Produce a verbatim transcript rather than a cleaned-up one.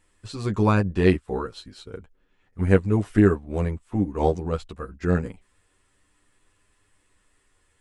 "This is a glad day for us," he said, "and we have no fear of wanting food all the rest of our journey."